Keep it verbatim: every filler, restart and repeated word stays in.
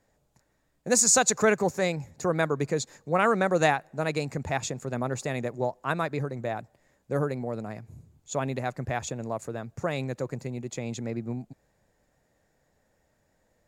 And this is such a critical thing to remember, because when I remember that, then I gain compassion for them, understanding that, well, I might be hurting bad. They're hurting more than I am. So I need to have compassion and love for them, praying that they'll continue to change and maybe